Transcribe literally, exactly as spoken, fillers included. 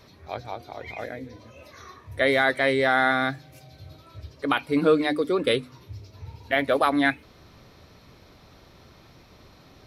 Thổi thổi thổi thổi ấy. Cây cây cái bạch thiên hương nha cô chú anh chị. Đang trổ bông nha.